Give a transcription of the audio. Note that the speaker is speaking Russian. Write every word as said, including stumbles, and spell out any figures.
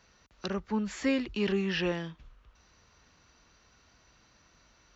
рапунцель и рыжая